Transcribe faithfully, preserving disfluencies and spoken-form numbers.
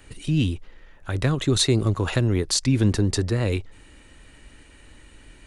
E. I doubt you're seeing Uncle Henry at Steventon today.